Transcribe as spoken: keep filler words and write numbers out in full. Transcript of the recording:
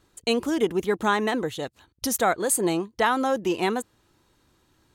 Included with your Prime membership. To start listening, download the Amazon...